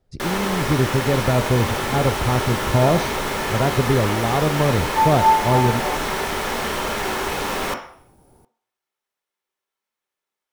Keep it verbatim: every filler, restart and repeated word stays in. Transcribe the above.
It's easy to forget about those out-of-pocket costs, but that could be a lot of money. But are you